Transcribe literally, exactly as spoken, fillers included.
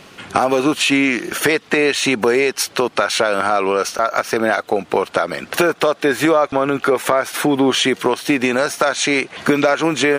Am văzut și fete și băieți tot așa în halul ăsta, asemenea comportament. Toată ziua mănâncă fast food-ul și prostii din ăsta și când ajunge